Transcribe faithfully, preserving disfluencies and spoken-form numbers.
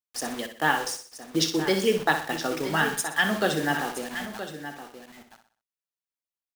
ambientals, discuteix l'impacte que els humans han ocasionat al planeta.